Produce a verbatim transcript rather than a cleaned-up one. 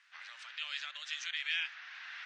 马上反调一下，都禁区里面。